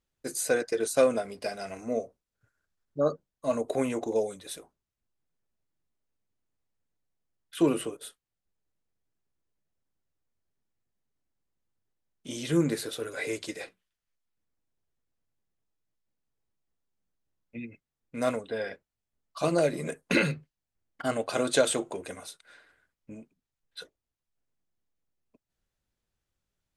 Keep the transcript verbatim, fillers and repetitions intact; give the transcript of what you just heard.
設置されてるサウナみたいなのも、な、あの、混浴が多いんですよ。そうです、そうです。いるんですよ、それが平気で。うん。なので、かなりね、あの、カルチャーショックを受けます。ん